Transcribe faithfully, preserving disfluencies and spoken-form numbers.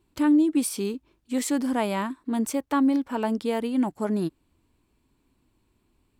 बिथांनि बिसि यशोधराया मोनसे तामिल फालांगियारि नखरनि।